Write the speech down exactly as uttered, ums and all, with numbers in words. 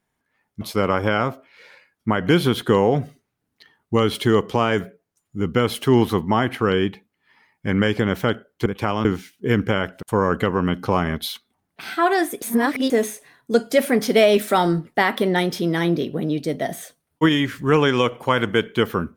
that I have. My business goal was to apply the best tools of my trade and make an effective, talented impact for our government clients. How does Smaragdis look different today from back in nineteen ninety when you did this? We really look quite a bit different.